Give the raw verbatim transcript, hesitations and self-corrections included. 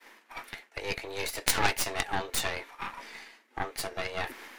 that you can use to tighten it onto onto the uh,